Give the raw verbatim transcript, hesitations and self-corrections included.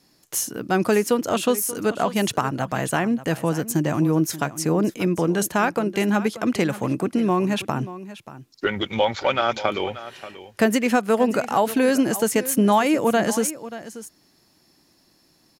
Beim Koalitionsausschuss wird auch Jens Spahn dabei sein, der Vorsitzende der Unionsfraktion im Bundestag. Und den habe ich am Telefon. Guten Morgen, Herr Spahn. Schönen guten Morgen, Frau Naht. Hallo. Können Sie die Verwirrung auflösen? Ist das jetzt neu oder ist es...